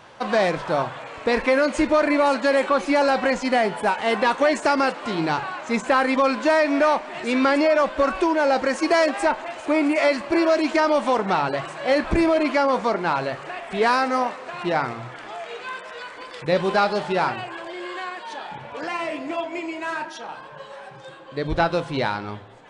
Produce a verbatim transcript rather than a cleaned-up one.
Avverto, perché non si può rivolgere così alla Presidenza e da questa mattina si sta rivolgendo in maniera opportuna alla Presidenza, quindi è il primo richiamo formale, è il primo richiamo formale. Fiano, Fiano. Deputato Fiano. Lei non mi minaccia. Deputato Fiano.